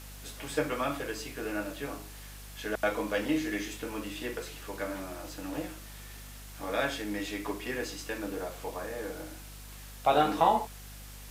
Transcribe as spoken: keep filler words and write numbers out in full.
tout simplement fait le cycle de la nature. Je l'ai accompagné, je l'ai juste modifié parce qu'il faut quand même euh, se nourrir. Voilà, mais j'ai copié le système de la forêt. Euh, Pas d'intrants ?